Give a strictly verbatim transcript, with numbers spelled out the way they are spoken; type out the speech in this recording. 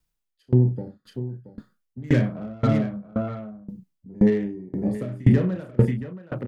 Chuta, chuta. Mira, ah, ah, eh, o sea, si yo me la, si yo me la